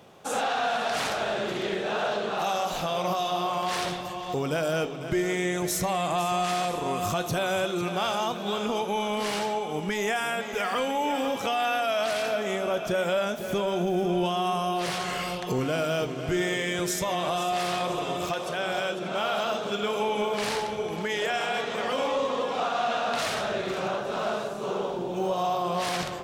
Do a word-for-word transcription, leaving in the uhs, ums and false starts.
أحرار ولبي صرخة المظلوم يدعو غيرة الثوار ولبي صرخة المظلوم يدعو غيرة الثوار